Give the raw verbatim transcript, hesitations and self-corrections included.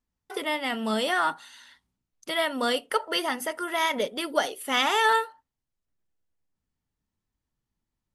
cho nên là mới ờ, cho nên mới copy thằng Sakura để đi quậy phá á.